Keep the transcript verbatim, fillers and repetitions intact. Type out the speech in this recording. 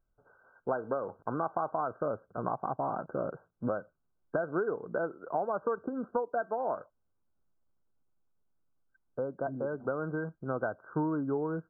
Like, bro, I'm not five five, trust. I'm not five five, trust. But that's real. That's, all my short kings felt that bar. Eric got mm-hmm. Eric Bellinger, you know, got Truly Yours.